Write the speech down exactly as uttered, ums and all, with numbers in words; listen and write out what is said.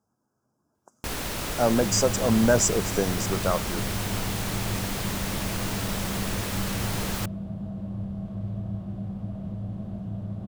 I'll make such a mess of things without you.